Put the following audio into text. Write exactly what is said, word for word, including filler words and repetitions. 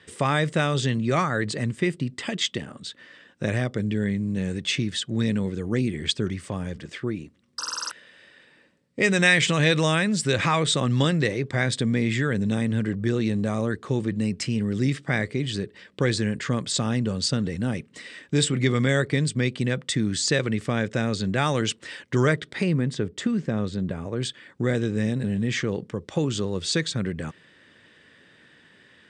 five thousand yards and fifty touchdowns. That happened during uh, the Chiefs' win over the Raiders, thirty-five to three. In the national headlines, the House on Monday passed a measure in the nine hundred billion dollars COVID nineteen relief package that President Trump signed on Sunday night. This would give Americans making up to seventy-five thousand dollars direct payments of two thousand dollars rather than an initial proposal of six hundred dollars.